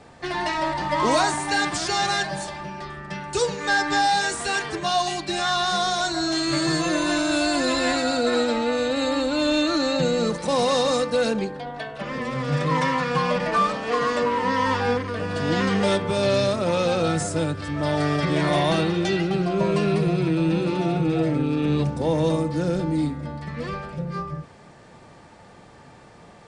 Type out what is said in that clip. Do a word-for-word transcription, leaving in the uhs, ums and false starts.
واستبشرت ثم باست موضع القدم ثم باست موضع القدم